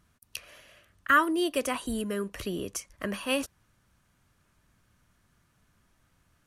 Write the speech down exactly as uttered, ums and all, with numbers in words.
Awn ni gyda hi mewn pryd, ymhell